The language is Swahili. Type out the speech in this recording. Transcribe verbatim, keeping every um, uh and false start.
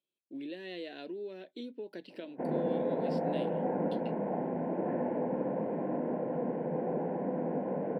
Wilaya ya Arua ipo katika mkoa wa West Nile.